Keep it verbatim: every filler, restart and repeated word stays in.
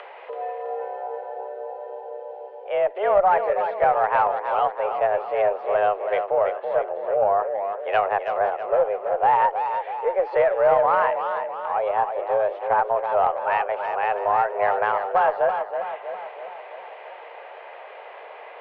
If you would like to discover how wealthy Tennesseans lived before the Civil War, you don't have to rent a movie for that. You can see it real life. All you have to do is travel to a lavish landmark near Mount Pleasant